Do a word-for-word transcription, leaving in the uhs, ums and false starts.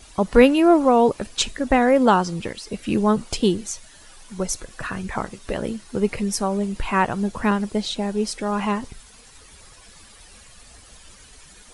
I'll bring you a roll of chickerberry lozenges if you won't tease," whispered kind-hearted Billy, with a consoling pat on the crown of the shabby straw hat.